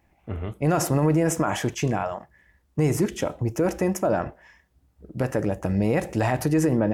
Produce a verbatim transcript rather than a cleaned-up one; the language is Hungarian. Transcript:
Uh-huh. Én azt mondom, hogy én ezt máshogy csinálom. Nézzük csak, mi történt velem. Beteg lettem. Miért? Lehet, hogy ez egy